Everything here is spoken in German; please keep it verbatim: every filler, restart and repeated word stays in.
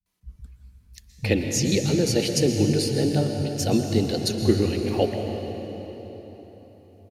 Kennen Sie alle sechzehn Bundesländer mitsamt den dazugehörigen Haupt